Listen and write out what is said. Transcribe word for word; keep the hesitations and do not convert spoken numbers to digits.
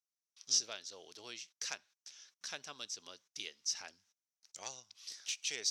吃饭的时候，我都会看看他们怎么点餐。哦，确实，